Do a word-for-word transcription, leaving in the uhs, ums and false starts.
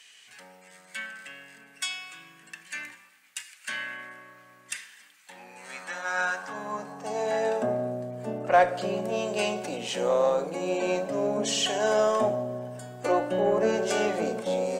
Cuidado teu, pra que ninguém te jogue no chão. Procure dividir